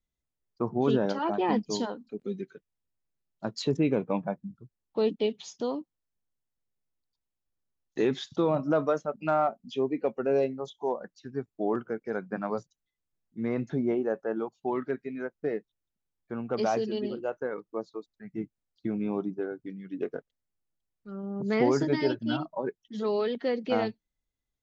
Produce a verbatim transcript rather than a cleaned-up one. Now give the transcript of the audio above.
तो हो ठीक जाएगा ठाक या पैकिंग तो अच्छा? तो कोई दिक्कत। अच्छे से ही करता हूँ पैकिंग तो। कोई टिप्स तो। टिप्स तो मतलब बस अपना जो भी कपड़े रहेंगे उसको अच्छे से फोल्ड करके रख देना बस। मेन तो यही रहता है, लोग फोल्ड करके नहीं रखते, फिर उनका बैग जल्दी भर इसीलिए जाता है, उसके बाद सोचते हैं कि क्यों नहीं हो रही जगह, क्यों नहीं हो रही जगह। हाँ, मैंने फोल्ड सुना करके है रखना। कि और रोल करके हाँ, रख